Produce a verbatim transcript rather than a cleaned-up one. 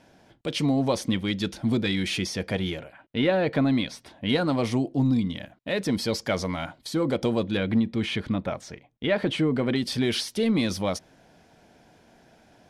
Почему у вас не выйдет выдающаяся карьера? Я экономист, я навожу уныние. Этим все сказано, все готово для гнетущих нотаций. Я хочу говорить лишь с теми из вас,